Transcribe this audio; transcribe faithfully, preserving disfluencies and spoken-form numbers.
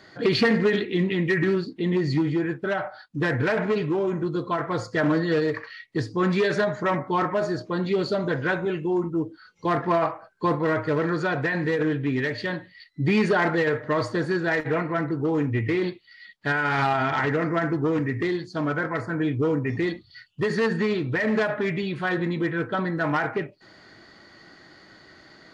Patient will in, introduce in his urethra, the drug will go into the corpus spongiosum. From corpus spongiosum, the drug will go into corpora, corpora cavernosa. Then there will be erection. These are the processes. I don't want to go in detail. Uh, I don't want to go in detail. Some other person will go in detail. This is the when the P D E five inhibitor come in the market.